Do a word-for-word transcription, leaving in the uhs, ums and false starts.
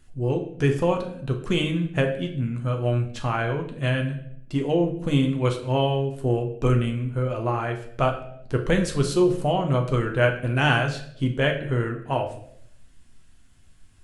Well, they thought the queen had eaten her own child and the old queen was all for burning her alive, but the prince was so fond of her that at last he begged her off.